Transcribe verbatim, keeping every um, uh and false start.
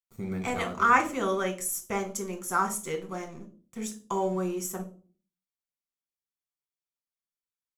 mentality. And I feel like spent and exhausted when there's always something